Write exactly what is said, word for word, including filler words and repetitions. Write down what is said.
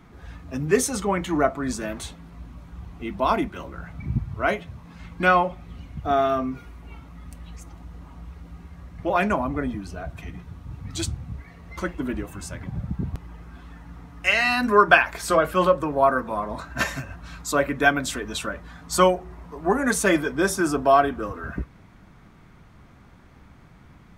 And this is going to represent a bodybuilder, right? Now, um, well, I know I'm going to use that, Katie. Just click the video for a second. And we're back. So I filled up the water bottle so I could demonstrate this right. So we're going to say that this is a bodybuilder.